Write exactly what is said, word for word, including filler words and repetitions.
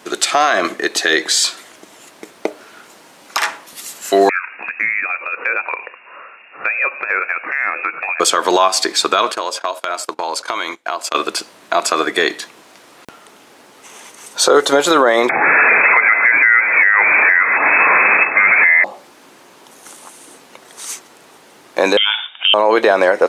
for the time it takes for us our velocity. So that'll tell us how fast the ball is coming outside of the t outside of the gate. So to measure the range, and then all the way down there, that's